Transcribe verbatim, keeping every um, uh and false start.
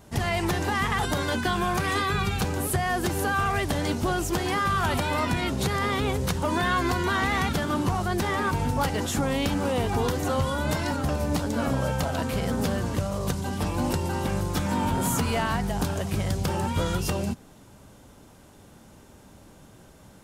Take me back when I come around. Says he's sorry, then he puts me out. I got a big chain around my neck and I'm broken down like a train wreck. Well, it's over, I know it, but I can't let go. See, I got a can't let it burn so